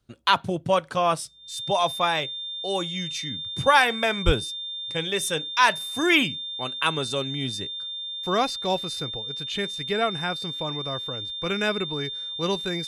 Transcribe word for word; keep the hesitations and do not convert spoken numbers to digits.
Apple Podcasts, Spotify, or YouTube. Prime members can listen ad-free on Amazon Music. For us, golf is simple. It's a chance to get out and have some fun with our friends. But inevitably, little things